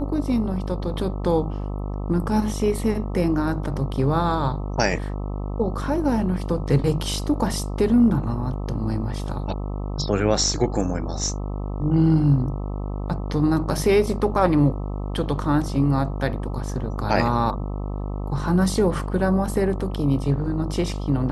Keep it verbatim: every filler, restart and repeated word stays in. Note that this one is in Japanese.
国人の人とちょっと昔接点があった時は、はい。こう海外の人って歴史とか知ってるんだなって思いました。あ、それはすごく思います。うん。あとなんか政治とかにもちょっと関心があったりとかするかはい。ら、こう話を膨らませるときに自分の知識の